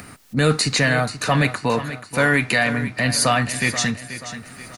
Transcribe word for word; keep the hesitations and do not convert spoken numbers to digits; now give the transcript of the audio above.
Multi-genre, comic book, furry gaming, and science fiction.